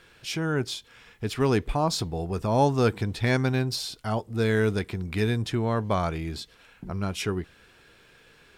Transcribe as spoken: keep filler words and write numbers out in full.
Sure, it's it's really possible. With all the contaminants out there that can get into our bodies, I'm not sure we